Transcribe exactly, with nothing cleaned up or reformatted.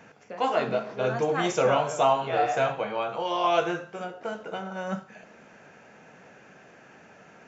cause like the the Dolby surround sound the seven point one !wah! the